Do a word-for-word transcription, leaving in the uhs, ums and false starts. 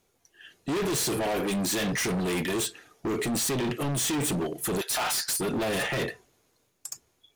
The other surviving Zentrum leaders were considered unsuitable for the tasks that lay ahead.